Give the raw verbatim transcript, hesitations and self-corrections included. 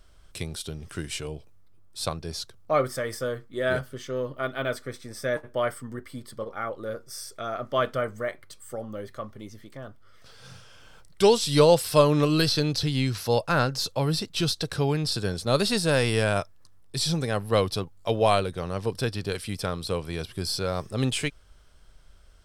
Kingston, Crucial, SanDisk. I would say so, yeah, yeah. for sure. And and as Christian said, buy from reputable outlets uh, and buy direct from those companies if you can. Does your phone listen to you for ads, or is it just a coincidence? Now, this is a uh, this is something I wrote a, a while ago, and I've updated it a few times over the years because uh, I'm intrigued.